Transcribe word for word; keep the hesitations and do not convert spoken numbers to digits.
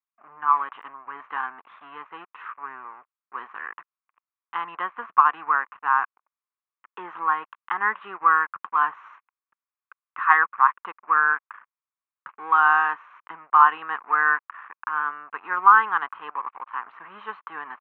knowledge and wisdom. He is a true wizard. And he does this body work that is like energy work plus chiropractic work plus embodiment work, um, but you're lying on a table the whole time. So he's just doing this